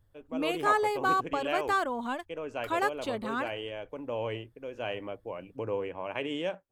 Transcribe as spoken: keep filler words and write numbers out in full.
Ba lô đi học và tối Meghalaya thứ đi leo. parbatarohan, Cái đôi giày của tôi khadak là một đôi chadhar, giày à, quân đội, cái đôi giày mà của bộ đội họ hay đi á.